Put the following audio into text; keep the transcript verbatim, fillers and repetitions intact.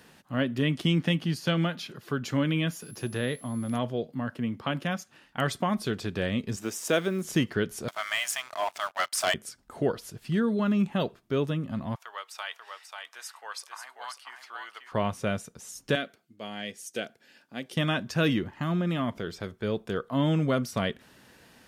All right, Dan King, thank you so much for joining us today on the Novel Marketing Podcast. Our sponsor today is the Seven Secrets of Amazing Author Websites course. If you're wanting help building an author website, website this course, this I walk you through the process step by step. I cannot tell you how many authors have built their own website